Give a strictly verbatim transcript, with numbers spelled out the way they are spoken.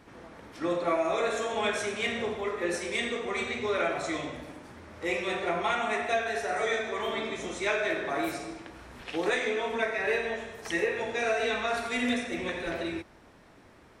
Los trabajadores somos el cimiento, el cimiento político de la nación. En nuestras manos está el desarrollo económico y social del país. Por ello no flaquearemos, seremos cada día más firmes en nuestra trinchera.